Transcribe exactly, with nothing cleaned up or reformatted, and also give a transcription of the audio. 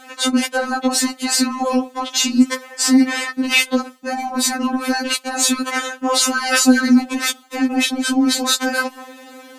Zůstala po světě si mohl počít, si když to není se dlouhé čtení, posla jasné limity, než nejsou